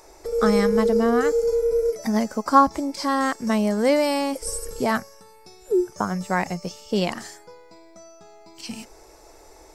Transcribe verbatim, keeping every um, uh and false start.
I am Madam Oa, a local carpenter. Mayor Lewis. Yeah. Farm's right over here. Okay.